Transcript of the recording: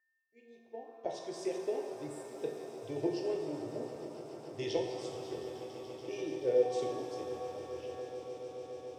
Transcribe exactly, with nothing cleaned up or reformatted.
Uniquement parce que certains décident de rejoindre le groupe des gens qui soutiennent. Et euh, ce groupe, c'est